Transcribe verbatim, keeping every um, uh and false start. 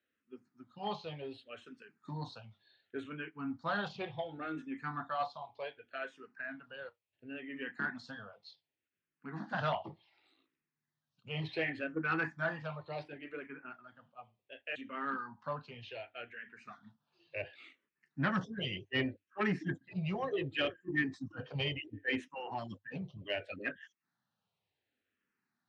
the, the coolest thing is, well, I shouldn't say the coolest thing, is when they, when players hit home runs and you come across home plate, they pass you a Panda Bear, and then they give you a carton of cigarettes. Like, what the hell? Games change. But now, now you come across, they give you like a, like a, a edgy bar or a protein shot, a drink or something. Yeah. Number three, in twenty fifteen, you were inducted into the Canadian Baseball Hall of Fame. Congrats on that.